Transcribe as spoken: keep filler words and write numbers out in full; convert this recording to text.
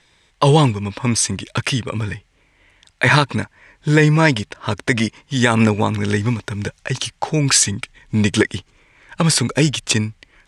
ꯑꯋꯥꯡꯕ ꯃꯐꯝꯁꯤꯡꯒꯤ ꯑꯀꯤꯕ ꯑꯃ ꯂꯩ꯫ ꯑꯩꯍꯥꯛꯅ ꯂꯩꯃꯥꯏꯒꯤ ꯊꯥꯛꯇꯒꯤ ꯌꯥꯝꯅ ꯋꯥꯡꯅ ꯂꯩꯕ ꯃꯇꯝꯗ ꯑꯩꯒꯤ ꯈꯣꯡꯁꯤꯡ ꯅꯤꯛꯂꯛꯏ, ꯑꯃꯁꯨꯡ ꯑꯩꯒꯤ ꯆꯤꯟ